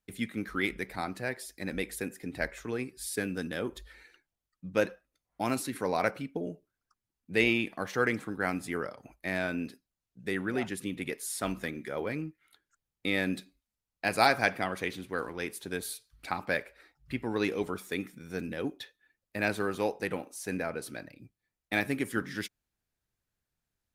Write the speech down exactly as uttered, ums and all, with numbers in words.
if you can create the context and it makes sense contextually, send the note. But honestly, for a lot of people, they are starting from ground zero and they really yeah. just need to get something going. And as I've had conversations where it relates to this topic, people really overthink the note. And as a result, they don't send out as many. And I think if you're just